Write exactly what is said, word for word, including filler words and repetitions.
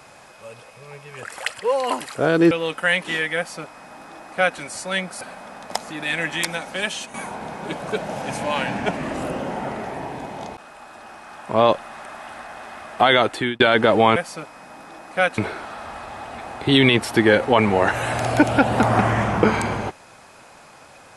Bud, I'm gonna give you. Oh, I need a little cranky, I guess. Uh, catching slinks. See the energy in that fish? It's fine. Well, I got two. Dad got one. I guess, uh, catching. He needs to get one more.